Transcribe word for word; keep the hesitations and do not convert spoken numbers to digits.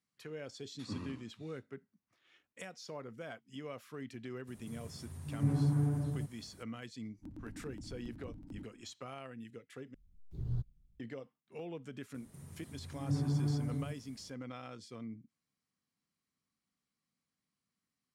two-hour sessions to do this work, but outside of that, you are free to do everything else that comes with this amazing retreat. So you've got you've got your spa and you've got treatment. You've got all of the different fitness classes. There's some amazing seminars on